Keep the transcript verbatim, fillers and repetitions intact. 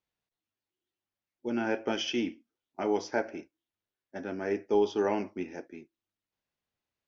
When I had my sheep, I was happy, and I made those around me happy.